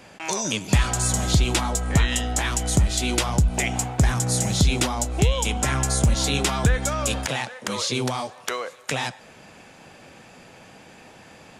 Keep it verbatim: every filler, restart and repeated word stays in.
It bounce when she walk, bounce when she walk, bounce when she walk, it bounce when she walk, it clap when she walk, clap.